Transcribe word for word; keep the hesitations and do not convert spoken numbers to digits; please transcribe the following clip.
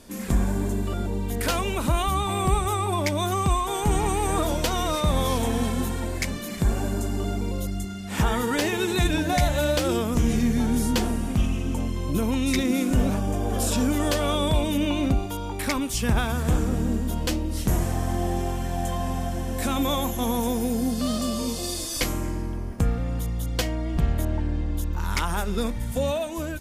Come home. I really love you. No need to roam. Come, child. Come on home. I look forward